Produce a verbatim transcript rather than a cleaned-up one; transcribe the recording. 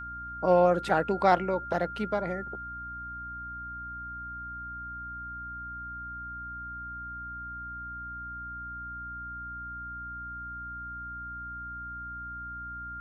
और चाटुकार लोग तरक्की पर हैं।